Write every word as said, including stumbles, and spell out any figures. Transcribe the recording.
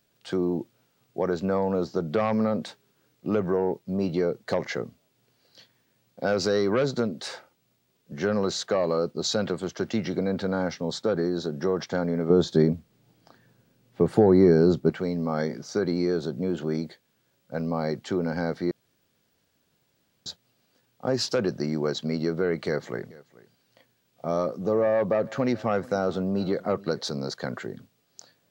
to what is known as the dominant liberal media culture. As a resident journalist scholar at the Center for Strategic and International Studies at Georgetown University for four years, between my thirty years at Newsweek and my two and a half years, I studied the U S media very carefully. Uh, there are about twenty-five thousand media outlets in this country.